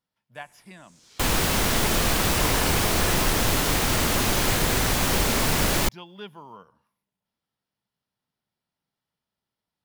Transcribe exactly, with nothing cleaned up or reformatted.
That's him. Deliverer.